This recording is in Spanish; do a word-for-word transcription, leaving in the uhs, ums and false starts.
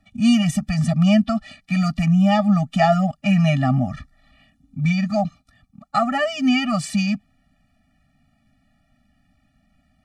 y de ese pensamiento que lo tenía bloqueado en el amor. Virgo, habrá dinero, sí,